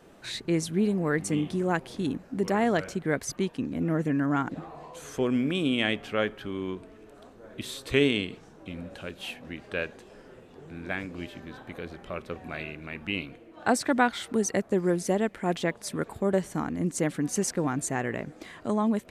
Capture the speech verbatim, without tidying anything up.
is reading words in Gilaki, the dialect he grew up speaking in northern Iran. For me, I try to stay in touch with that language because it's part of my, my being. Asghar Bakhsh was at the Rosetta Project's Recordathon in San Francisco on Saturday, along with